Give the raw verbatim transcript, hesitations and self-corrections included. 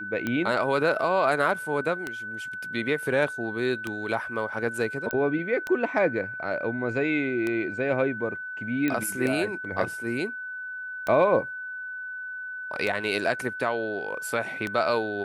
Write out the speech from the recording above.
الباقيين. أنا- هو ده، اه انا عارف، هو ده مش مش بت- بيبيع فراخ وبيض ولحمة وحاجات زي كده. هو بيبيع كل حاجة، ع- هما زي زي هايبر كبير بيبيع عادي اصليين كل حاجة. اصليين. اه. يعني الاكل بتاعه صحي بقى